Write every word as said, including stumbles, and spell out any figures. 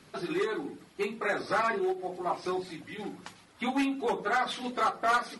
brasileiro, empresário ou população civil, que o encontrasse, o tratasse